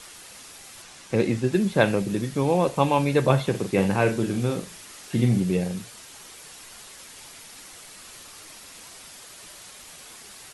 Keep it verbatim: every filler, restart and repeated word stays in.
E, izledin mi Çernobil'i bilmiyorum ama tamamıyla başyapıt yani her bölümü film gibi yani.